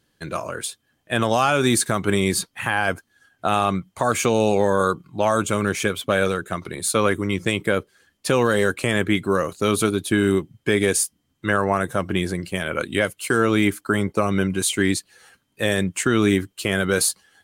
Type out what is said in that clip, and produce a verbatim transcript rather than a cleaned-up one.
dollars. And a lot of these companies have um, partial or large ownerships by other companies. So like when you think of Tilray or Canopy Growth, those are the two biggest marijuana companies in Canada. You have Curaleaf, Green Thumb Industries, and Trulieve Cannabis.